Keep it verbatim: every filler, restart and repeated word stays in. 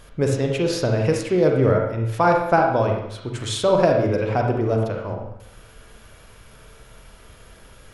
Miss Interest sent a history of Europe in five fat volumes, which were so heavy that it had to be left at home.